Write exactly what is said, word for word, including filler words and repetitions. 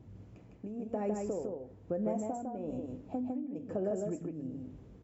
Lee Dai Soh, Vanessa Mae, Henry Nicholas Ridley.